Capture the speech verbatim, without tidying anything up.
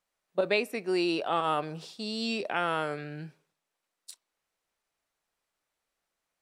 But basically, um, he um